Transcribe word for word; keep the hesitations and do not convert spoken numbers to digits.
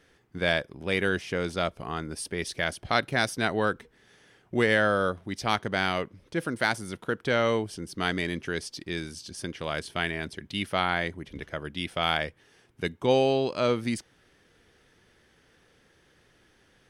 that later shows up on the Spacecast podcast network, where we talk about different facets of crypto. Since my main interest is decentralized finance or DeFi, we tend to cover DeFi. The goal of these